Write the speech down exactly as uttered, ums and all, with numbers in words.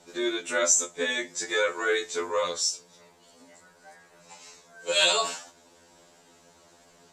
do to dress the pig to get it ready to roast? Well,